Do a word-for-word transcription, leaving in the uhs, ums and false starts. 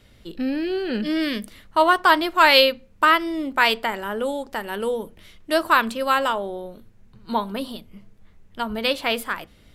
อืมอืมเพราะว่าตอนที่พลอยปั้นไปแต่ละลูกแต่ละลูกด้วยความที่ว่าเรามองไม่เห็นเราไม่ได้ใช้สาย